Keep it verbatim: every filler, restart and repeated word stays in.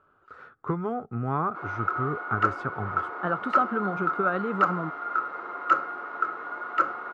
Comment, moi, je peux investir en bourse? Alors tout simplement, je peux aller voir mon